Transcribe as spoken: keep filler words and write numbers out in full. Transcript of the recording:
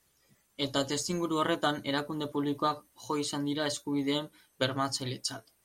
Eta testuinguru horretan, erakunde publikoak jo izan dira eskubideen bermatzailetzat.